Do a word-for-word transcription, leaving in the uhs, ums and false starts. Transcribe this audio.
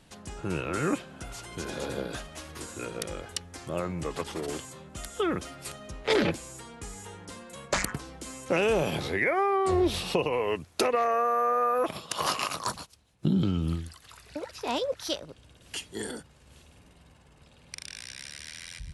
なんだかと。よし、ただー。うん。Thank you.